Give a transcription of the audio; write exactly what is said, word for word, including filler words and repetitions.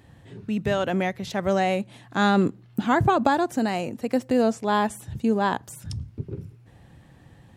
We build America Chevrolet. Um, hard-fought battle tonight. Take us through those last few laps.